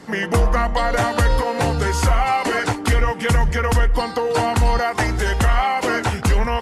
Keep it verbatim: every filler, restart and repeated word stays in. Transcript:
Mi boca para ver cómo te sabe. Quiero, quiero, quiero ver cuánto amor a ti te cabe. Yo no